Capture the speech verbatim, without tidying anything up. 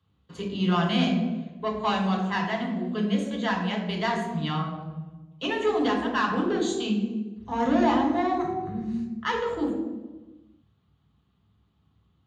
ایرانه با پایمال کردن حقوق نصف جمعیت به دست میاد. اینو که اون دفعه قبول داشتی. آره اما اگه خوب